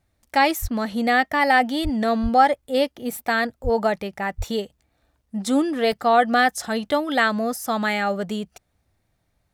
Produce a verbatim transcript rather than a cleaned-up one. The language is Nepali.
एक्काइस महिनाका लागि नम्बर एक स्थान ओगटेका थिए, जुन रेकर्डमा छैटौँ लामो समयावधि थियो।